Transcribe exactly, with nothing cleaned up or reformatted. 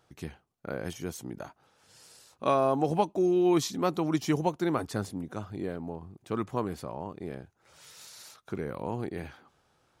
이렇게 해주셨습니다. 아, 뭐 호박꽃이지만 또 우리 주위에 호박들이 많지 않습니까? 예, 뭐 저를 포함해서 예, 그래요. 예.